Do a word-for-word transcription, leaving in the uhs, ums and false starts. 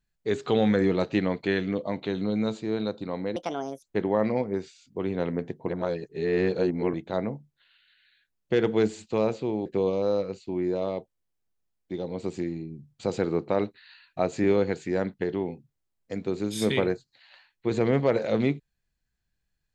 Es como medio latino, aunque él no, aunque él no es nacido en Latinoamérica, no es peruano, es originalmente coreano, de, eh, ahí mexicano, pero pues toda su, toda su vida, digamos así, sacerdotal, ha sido ejercida en Perú. Entonces me Sí. parece, pues a mí me parece, a mí